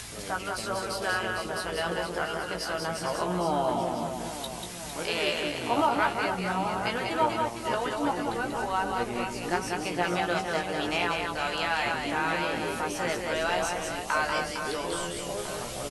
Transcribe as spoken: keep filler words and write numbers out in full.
Los ojos claros, como solemos gustar las personas, así como, eh, como rápido, ¿no? El último, lo último que estuve jugando, que casi que ya me los terminé, aunque todavía está en fase de prueba, es Hades dos.